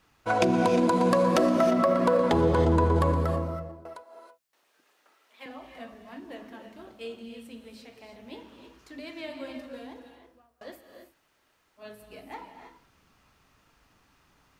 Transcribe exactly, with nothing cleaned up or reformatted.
Hello everyone, welcome to A D S English Academy. Today we are going to learn vowels. Vowels again.